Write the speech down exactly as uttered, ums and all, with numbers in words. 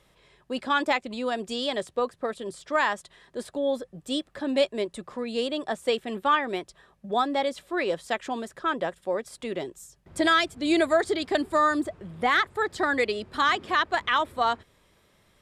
We contacted U M D, and a spokesperson stressed the school's deep commitment to creating a safe environment, one that is free of sexual misconduct for its students. Tonight, the university confirms that fraternity, Pi Kappa Alpha,